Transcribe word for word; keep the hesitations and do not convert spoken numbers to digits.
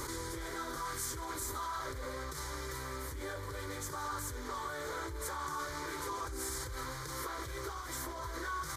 Generationswahl. Wir bringen Spaß in euren Tag mit uns. Vergebt euch vor Nacht.